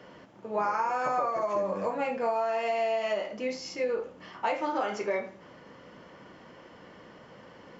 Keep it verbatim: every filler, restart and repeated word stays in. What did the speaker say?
Wow. Oh my god. Do you so... Are you following her on Instagram?